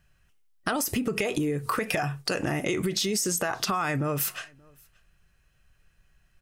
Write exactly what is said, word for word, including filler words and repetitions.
And also people get you quicker, don't they? It reduces that time of